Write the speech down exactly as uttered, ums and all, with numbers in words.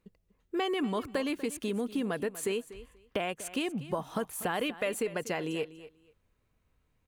میں نے مختلف اسکیموں کی مدد سے ٹیکس کے بہت سارے پیسے بچا لیے۔